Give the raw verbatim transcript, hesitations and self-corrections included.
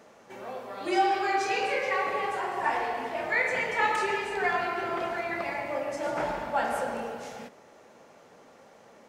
We only wear jeans or cap pants on Friday. You can't wear a tank top two days in a row. You can only wear your hair in a ponytail once a week.